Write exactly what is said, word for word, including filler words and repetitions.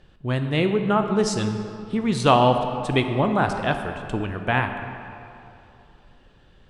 When they would not listen, he resolved to make one last effort to win her back.